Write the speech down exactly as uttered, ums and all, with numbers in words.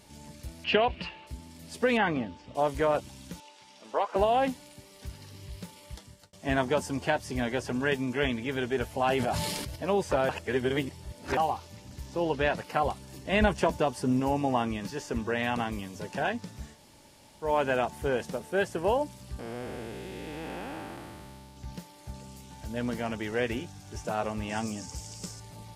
chopped spring onions. I've got broccoli, and I've got some capsicum. I've got some red and green to give it a bit of flavour, and also get a bit of colour. It's all about the colour. And I've chopped up some normal onions, just some brown onions, okay? Fry that up first, but first of all, and then we're going to be ready to start on the onions.